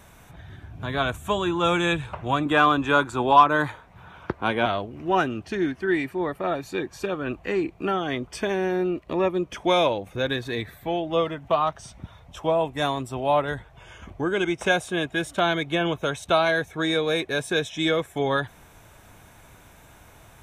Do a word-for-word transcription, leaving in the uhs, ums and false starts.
I got it fully loaded, one gallon jugs of water. I got one, two, three, four, five, six, seven, eight, nine, ten, eleven, twelve. That is a full loaded box, twelve gallons of water. We're going to be testing it this time again with our Steyr three oh eight S S G oh four.